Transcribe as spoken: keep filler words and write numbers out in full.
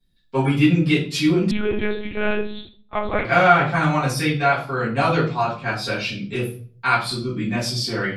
but we didn't get too into it just because I was like, ah, I kind of want to save that for another podcast session if absolutely necessary.